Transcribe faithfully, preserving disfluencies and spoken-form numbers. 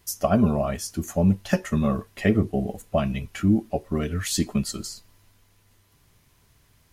is dimerized to form a tetramer capable of binding two operator sequences.